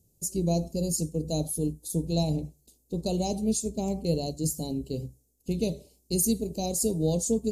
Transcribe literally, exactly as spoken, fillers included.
इसकी बात करें शिवप्रताप शुक्ला है, तो कलराज मिश्र कहाँ के, राजस्थान के, ठीक है। इसी प्रकार से वॉर्सो